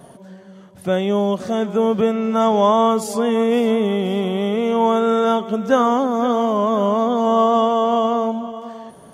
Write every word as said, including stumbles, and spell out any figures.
فيؤخذ بالنواصي والأقدام